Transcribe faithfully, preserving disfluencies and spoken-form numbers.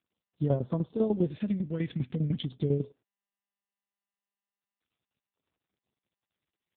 Yeah, so I'm still we're heading away from the phone, which is good.